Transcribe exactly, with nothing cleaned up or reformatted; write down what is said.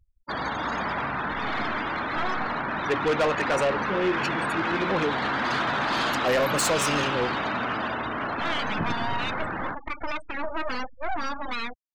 Depois dela ter casado com ele, o filho, ele morreu. Aí ela tá sozinha de novo.